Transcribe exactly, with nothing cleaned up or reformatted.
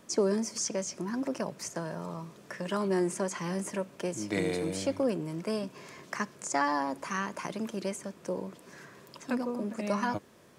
오연수 씨가 지금 한국에 없어요. 그러면서 자연스럽게 지금 네. 좀 쉬고 있는데 각자 다 다른 길에서 또 성경 공부도 네. 하고